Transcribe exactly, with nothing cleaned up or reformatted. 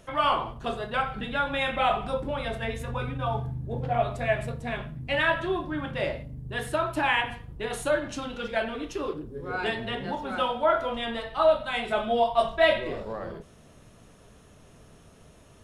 wrong. Because the, the young man brought up a good point yesterday. He said, well, you know, whoop it all the time, sometimes. And I do agree with that. That sometimes there are certain children, because you got to know your children, right. that, that whoopings right. don't work on them, that other things are more effective. Right.